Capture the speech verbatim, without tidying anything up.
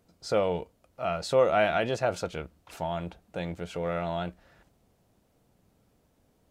So uh, Sword, I, I just have such a fond thing for Sword Art Online.